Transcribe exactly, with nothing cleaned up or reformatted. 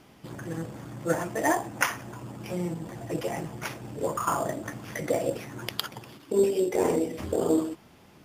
I'm going to wrap it up, and again, we'll call it a day. Nearly done, so